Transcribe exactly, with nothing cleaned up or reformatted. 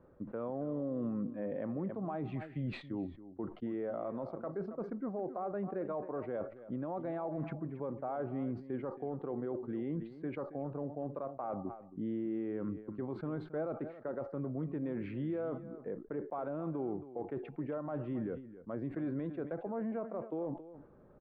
Então, é, é muito mais difícil, porque a nossa cabeça está sempre voltada a entregar o projeto e não a ganhar algum tipo de vantagem, seja contra o meu cliente, seja contra um contratado. E porque você não espera ter que ficar gastando muita energia é, preparando qualquer tipo de armadilha. Mas, infelizmente, até como a gente já tratou